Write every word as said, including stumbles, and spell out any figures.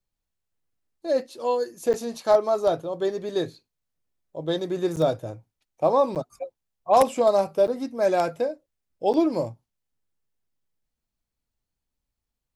Hiç o sesini çıkarmaz zaten. O beni bilir. O beni bilir zaten. Tamam mı? Sen al şu anahtarı, git Melahat'e. Olur mu?